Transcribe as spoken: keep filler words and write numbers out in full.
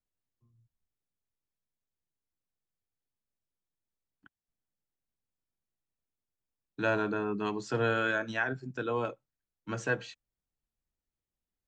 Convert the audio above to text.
لا لا لا ده بص، أنا يعني عارف انت اللي هو ما سابش.